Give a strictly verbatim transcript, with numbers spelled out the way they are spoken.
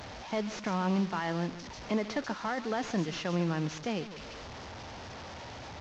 headstrong and violent, and it took a hard lesson to show me my mistake.